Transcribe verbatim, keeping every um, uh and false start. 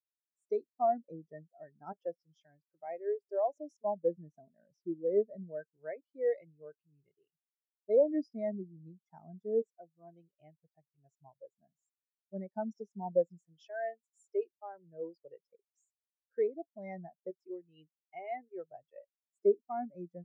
State Farm agents are not just insurance providers, they're also small business owners who live and work right here in your community. They understand the unique challenges of running and protecting a small business. When it comes to small business insurance, State Farm knows what it takes. Create a plan that fits your needs and your budget. State Farm agents